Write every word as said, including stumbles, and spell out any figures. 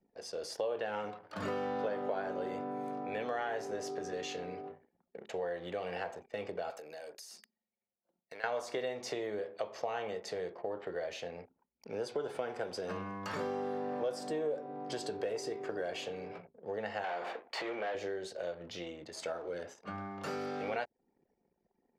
So slow it down, play it quietly, memorize this position to where you don't even have to think about the notes. And now let's get into applying it to a chord progression. And this is where the fun comes in. Let's do just a basic progression. We're gonna have two measures of G to start with. And when I